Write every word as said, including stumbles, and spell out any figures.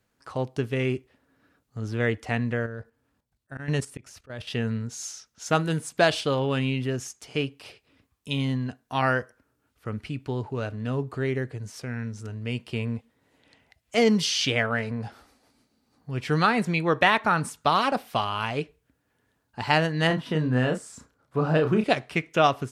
cultivate those very tender, earnest expressions. Something special when you just take in art from people who have no greater concerns than making and sharing. Which reminds me, we're back on Spotify. I hadn't mentioned this, but we got kicked off of